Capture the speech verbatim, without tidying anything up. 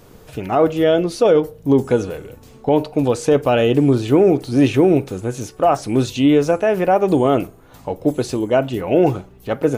Final de ano sou eu, Lucas Weber. Conto com você para irmos juntos e juntas nesses próximos dias até a virada do ano. Ocupo esse lugar de honra de apresentar